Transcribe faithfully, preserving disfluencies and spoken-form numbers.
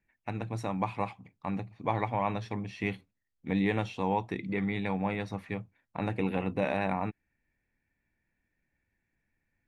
عندك مثلا بحر أحمر، عندك في البحر الأحمر عندك شرم الشيخ، مليانة شواطئ جميلة ومياه صافية. عندك الغردقة،